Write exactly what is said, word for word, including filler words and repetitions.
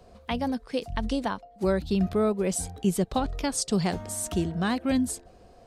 I'm gonna quit. I've given up. Work in Progress is a podcast to help skilled migrants